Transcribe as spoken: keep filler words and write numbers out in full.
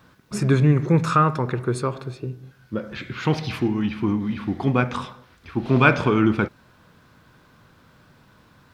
C'est devenu une contrainte en quelque sorte aussi. Bah, je pense qu'il faut, il faut, il faut combattre. Il faut combattre le fait.